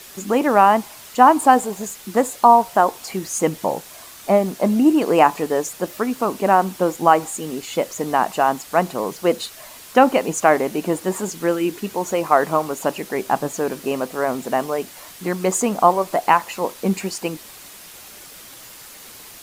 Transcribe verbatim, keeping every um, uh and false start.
Later on, John says this, this all felt too simple. And immediately after this, the Free Folk get on those Lyseni ships and not John's rentals, which, don't get me started, because this is really, people say Hardhome was such a great episode of Game of Thrones, and I'm like, you're missing all of the actual interesting